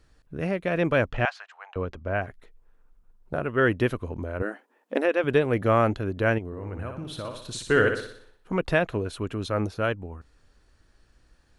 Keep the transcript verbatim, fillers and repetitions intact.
They had got in by a passage window at the back. Not a very difficult matter, and had evidently gone to the dining room and helped themselves to spirits from a tantalus which was on the sideboard.